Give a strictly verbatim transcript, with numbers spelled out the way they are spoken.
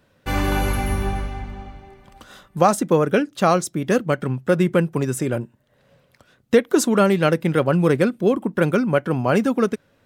வாசிப்பவர்கள் Charles Peter மற்றும் பிரதீபன் புனிதசீலன். தெற்கு சூடானில் நடக்கின்ற வன்முறைகள், போர்க்குற்றங்கள் மற்றும் மனிதகுலத்தை